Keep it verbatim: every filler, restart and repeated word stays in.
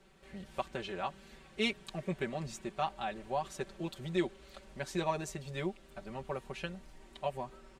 puis partagez-la. Et en complément, n'hésitez pas à aller voir cette autre vidéo. Merci d'avoir regardé cette vidéo. À demain pour la prochaine. Au revoir.